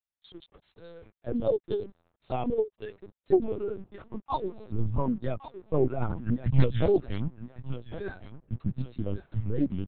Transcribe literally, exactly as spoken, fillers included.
En dat samenwerken, timmerren, alles. Van ja, zodanig. En de volging, de positie was redelijk